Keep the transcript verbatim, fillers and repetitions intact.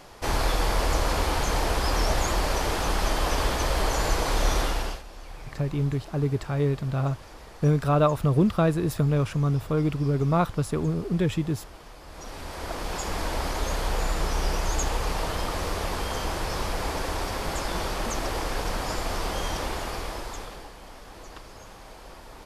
Halt eben durch alle geteilt. Und da, wenn man gerade auf einer Rundreise ist, wir haben da ja auch schon mal eine Folge drüber gemacht, was der Unterschied ist